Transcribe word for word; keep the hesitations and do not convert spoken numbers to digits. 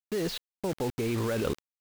This Popo gave readily.